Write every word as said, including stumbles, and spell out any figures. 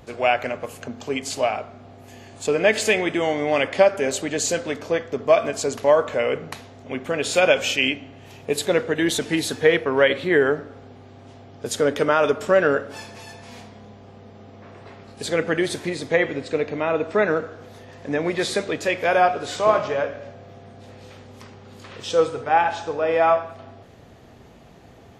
whacking up a complete slab. So the next thing we do when we want to cut this, we just simply click the button that says barcode, and we print a setup sheet. It's going to produce a piece of paper right here that's going to come out of the printer. It's going to produce a piece of paper that's going to come out of the printer, and then we just simply take that out to the saw jet. It shows the batch, the layout,